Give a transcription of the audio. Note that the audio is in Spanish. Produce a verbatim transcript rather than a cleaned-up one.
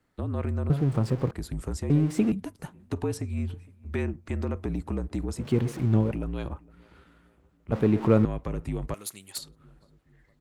No, no arruinaron su infancia porque su infancia ahí sigue intacta. Tú puedes seguir ver- viendo la película antigua si quieres y no ver la nueva. La película nueva para ti van para los niños.